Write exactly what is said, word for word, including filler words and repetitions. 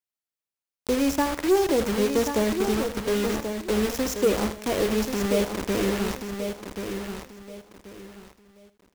It is unclear that the latest therapeutic the recent state of cat abuse is led to the illness.